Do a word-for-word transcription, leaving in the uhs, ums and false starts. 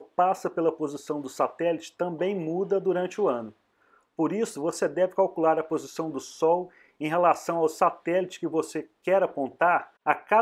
passa pela posição do satélite também muda durante o ano. Por isso, você deve calcular a posição do Sol em relação ao satélite que você quer apontar a cada